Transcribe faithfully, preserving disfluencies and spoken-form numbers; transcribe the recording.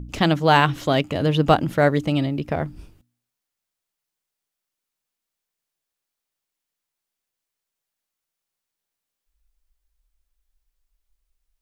kind of laugh like uh, there's a button for everything in IndyCar.